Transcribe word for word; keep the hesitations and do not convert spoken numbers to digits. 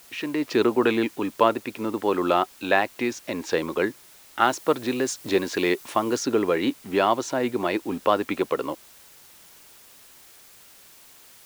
മനുഷ്യൻ്റെ ചെറുകുടലിൽ ഉൽപ്പാദിപ്പിക്കുന്നതുപോലുള്ള ലാക്റ്റേസ് എൻസൈമുകൾ ആസ്പർജില്ലസ് ജനുസിലെ ഫംഗസുകൾ വഴി വ്യാവസായികമായി ഉൽപ്പാദിപ്പിക്കപ്പെടുന്നു.